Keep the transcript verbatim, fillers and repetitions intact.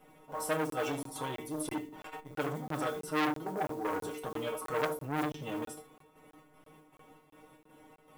сами зажить своих детей и торгнуть назад своих в другом городе, чтобы не раскрывать нынешнее место.